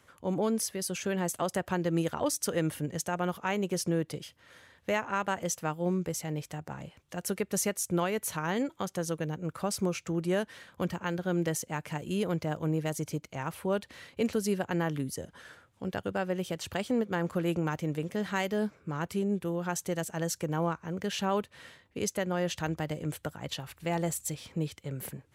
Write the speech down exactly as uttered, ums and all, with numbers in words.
Um uns, wie es so schön heißt, aus der Pandemie rauszuimpfen, ist aber noch einiges nötig. Wer aber ist warum bisher nicht dabei? Dazu gibt es jetzt neue Zahlen aus der sogenannten COSMO-Studie, unter anderem des R K I und der Universität Erfurt, inklusive Analyse. Und darüber will ich jetzt sprechen mit meinem Kollegen Martin Winkelheide. Martin, du hast dir das alles genauer angeschaut. Wie ist der neue Stand bei der Impfbereitschaft? Wer lässt sich nicht impfen?